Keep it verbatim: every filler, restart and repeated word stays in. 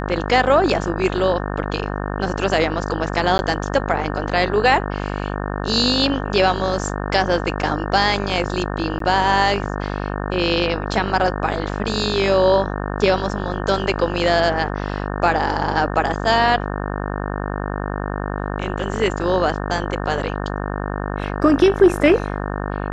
del carro y a subirlo, porque nosotros habíamos como escalado tantito para encontrar el lugar. Y llevamos casas de campaña, sleeping bags, eh, chamarras para el frío, llevamos un montón de comida para, para asar. Entonces estuvo bastante padre. ¿Con quién fuiste?